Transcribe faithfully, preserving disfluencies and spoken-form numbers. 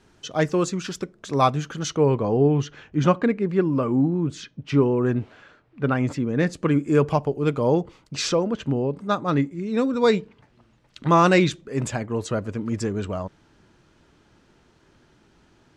I thought he was just a lad who's going to score goals. He's not going to give you loads during the ninety minutes, but he, he'll pop up with a goal. He's so much more than that, man. He, you know, the way Mane's integral to everything we do as well.